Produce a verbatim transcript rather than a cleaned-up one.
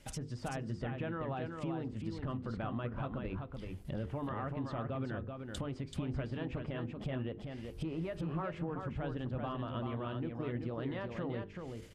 has decided that their generalized feelings of discomfort about Mike Huckabee, and the former Arkansas governor, twenty sixteen presidential candidate, he, he had some harsh words for President Obama on the Iran nuclear deal, and naturally,